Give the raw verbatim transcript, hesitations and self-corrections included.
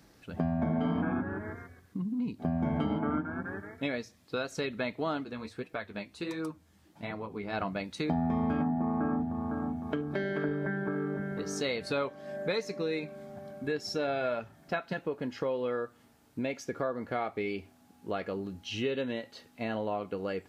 actually. Neat. Anyways, so that's saved bank one, but then we switch back to bank two, and what we had on bank two is saved. So basically, this uh, tap tempo controller makes the carbon copy like a legitimate analog delay